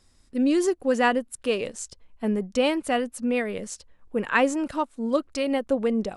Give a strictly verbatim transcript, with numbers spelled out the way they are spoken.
The music was at its gayest, and the dance at its merriest, when Eisenkopf looked in at the window.